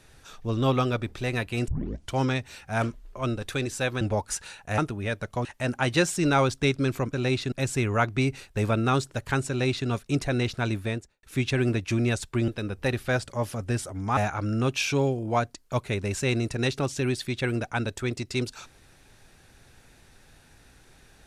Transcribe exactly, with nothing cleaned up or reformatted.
will no longer be playing against Tome um, on the twenty-seven box. And we had the call. And I just see now a statement from Elation S A Rugby. They've announced the cancellation of international events featuring the Junior Sprint and the thirty-first of this month. Uh, I'm not sure what... Okay, they say an international series featuring the under twenty teams